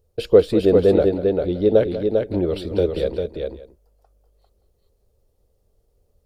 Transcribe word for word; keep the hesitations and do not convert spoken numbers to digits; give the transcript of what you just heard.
Eskoa ziren denak, gehienak, gehienak unibertsitatean.